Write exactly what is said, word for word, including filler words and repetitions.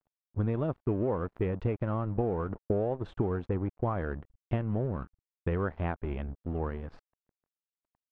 When they left the wharf, they had taken on board all the stores they required, and more. They were happy and glorious.